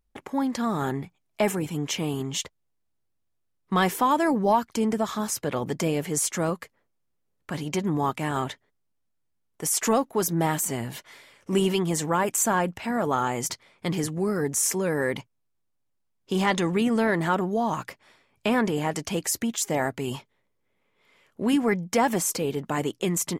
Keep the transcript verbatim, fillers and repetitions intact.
From that point on, everything changed. My father walked into the hospital the day of his stroke, but he didn't walk out. The stroke was massive, leaving his right side paralyzed and his words slurred. He had to relearn how to walk, and he had to take speech therapy. We were devastated by the instant